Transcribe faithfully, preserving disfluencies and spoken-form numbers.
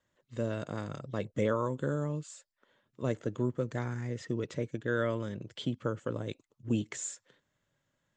the uh like barrel girls, like the group of guys who would take a girl and keep her for like weeks.